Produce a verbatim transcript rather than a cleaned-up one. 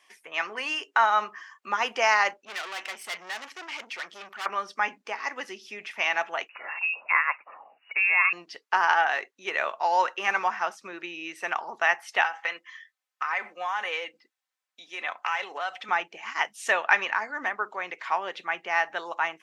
family. Um, my dad, you know, like I said, none of them had drinking problems. My dad was a huge fan of like and uh, you know, all Animal House movies and all that stuff. And I wanted, you know, I loved my dad. So, I mean, I remember going to college, my dad, the line